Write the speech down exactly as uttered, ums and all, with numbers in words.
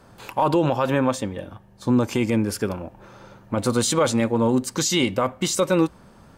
あ、どうもはじめましてみたいな、そんな経験ですけども、まあちょっとしばしね、この美しい脱皮したての